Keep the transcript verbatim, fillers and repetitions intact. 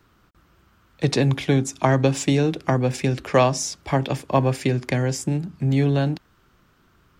It includes Arborfield, Arborfield Cross, part of Arborfield Garrison, Newland.